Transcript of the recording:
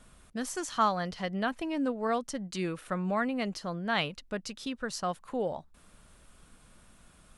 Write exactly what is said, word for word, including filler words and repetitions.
Missus Holland had nothing in the world to do from morning until night but to keep herself cool.